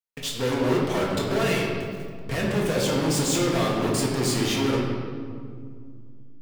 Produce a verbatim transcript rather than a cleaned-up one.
They were part to blame. And Professor Lisa Servon looks at this issue